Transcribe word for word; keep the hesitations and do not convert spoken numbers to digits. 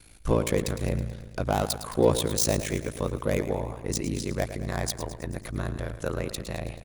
Portrait of him, about a quarter of a century before the Great War, is easily recognizable in the commander of the later day.